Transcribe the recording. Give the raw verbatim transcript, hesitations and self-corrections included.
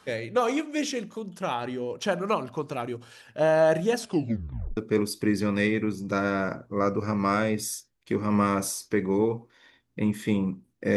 Ok, no, io invece il contrario, cioè no, no, il contrario, Eh, riesco pelos prisioneiros da, lá do Hamas, que o Hamas pegou, enfim,